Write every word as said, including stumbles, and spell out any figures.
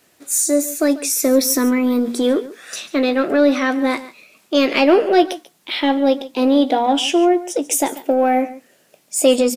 It's just like so summery and cute, and I don't really have that. And I don't like have like any doll shorts except for Sage's